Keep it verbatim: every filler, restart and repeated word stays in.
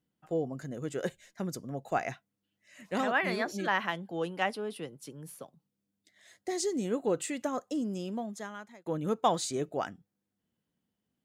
坡，我们可能也会觉得，哎、欸，他们怎么那么快啊？然后台湾人要是来韩国，应该就会觉得很惊悚。但是你如果去到印尼、孟加拉、泰国，你会爆血管。